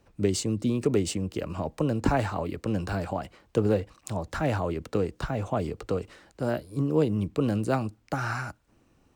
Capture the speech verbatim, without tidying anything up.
袂伤甜，又袂伤咸，哈，不能太好，也不能太坏，对不对？哦，太好也不对，太坏也不对，对，因为你不能让大